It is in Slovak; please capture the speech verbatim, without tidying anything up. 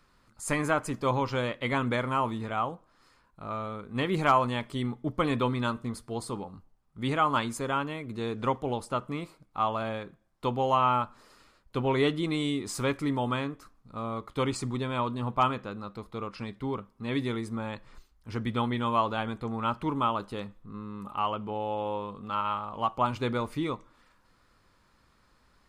senzácii toho, že Egan Bernal vyhral, nevyhral nejakým úplne dominantným spôsobom. Vyhral na Iseráne, kde dropol ostatných, ale to, bola, to bol jediný svetlý moment, ktorý si budeme od neho pamätať na tohto ročnej Tour. Nevideli sme, že by dominoval, dajme tomu, na Tourmalete alebo na La Planche de Belfield.